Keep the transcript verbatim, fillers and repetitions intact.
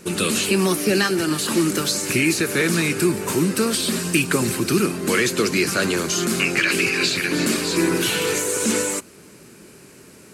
Juntos. Emocionándonos juntos. Kiss F M y tú, juntos y con futuro. Por estos diez años, gracias.